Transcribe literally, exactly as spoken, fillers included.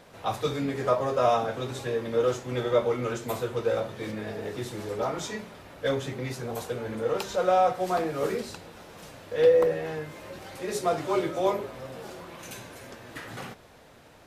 Αυτό δίνουν και τα πρώτα πρώτες ενημερώσεις που είναι βέβαια πολύ νωρίς που μας έρχονται από την επίσημη διοργάνωση. Έχουν ξεκινήσει να μας στέλνουν ενημερώσεις, αλλά ακόμα είναι νωρίς. Ε, είναι σημαντικό λοιπόν